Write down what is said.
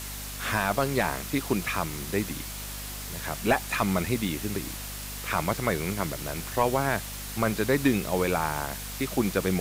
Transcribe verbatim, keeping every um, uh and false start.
หาบางอย่างที่คุณทำได้ดีนะครับและทำมันให้ดีขึ้นไปอีกถามว่าทำไมถึงต้องทำแบบนั้นเพราะว่ามันจะได้ดึงเอาเวลาที่คุณจะไป